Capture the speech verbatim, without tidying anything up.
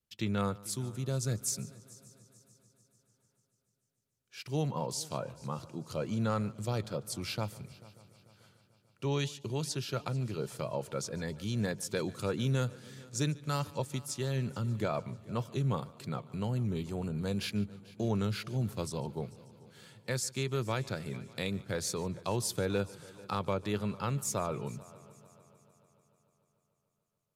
Stina zu widersetzen. Stromausfall macht Ukrainern weiter zu schaffen. Durch russische Angriffe auf das Energienetz der Ukraine sind nach offiziellen Angaben noch immer knapp neun Millionen Menschen ohne Stromversorgung. Es gebe weiterhin Engpässe und Ausfälle, aber deren Anzahl und